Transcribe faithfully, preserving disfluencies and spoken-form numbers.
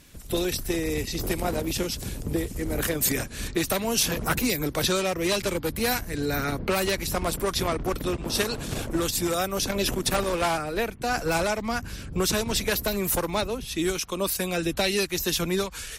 todo este sistema de avisos de emergencia. Estamos aquí en el Paseo de la Arbellal, te repetía, en la playa que está más próxima al puerto del Musel. Los ciudadanos han escuchado la alerta, la alarma. No sabemos si ya están informados, si ellos conocen al detalle de que este sonido